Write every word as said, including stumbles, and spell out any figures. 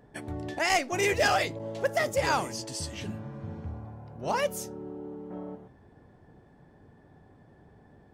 Hey, what are you doing? Put that down! His decision. What?